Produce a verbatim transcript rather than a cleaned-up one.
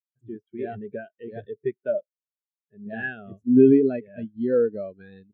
after a tweet, yeah. and it got it, yeah. got, it picked up. And yeah. now it's literally like yeah. a year ago, man.